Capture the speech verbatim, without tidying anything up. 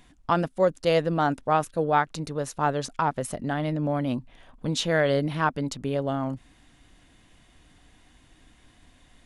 On the fourth day of the month, Roscoe walked into his father's office at nine in the morning, when Sheridan happened to be alone.